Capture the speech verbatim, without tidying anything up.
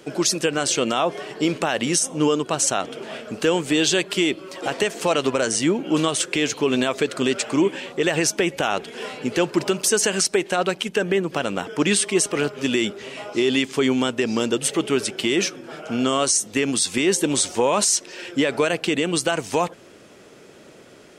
um curso internacional em Paris no ano passado. Então veja que até fora do Brasil o nosso queijo colonial feito com leite cru, ele é respeitado. Então, portanto, precisa ser respeitado aqui também no Paraná. Por isso que esse projeto de lei, ele foi uma demanda dos produtores de queijo. Nós demos vez, demos voz e agora queremos dar voto.